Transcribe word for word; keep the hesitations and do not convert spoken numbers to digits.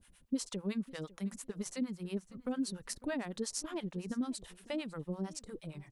Mister Wingfield thinks the vicinity of the Brunswick Square decidedly the most favorable as to air.